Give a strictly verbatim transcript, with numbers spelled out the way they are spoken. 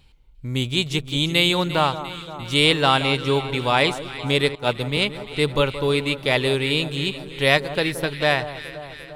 मिगी जकीन नेईं होंदा जे एह् लाने जोग डिवाइस मेरे कदमें ते बरतोई दी कैलोरियें गी ट्रैक करी सकदा ऐ।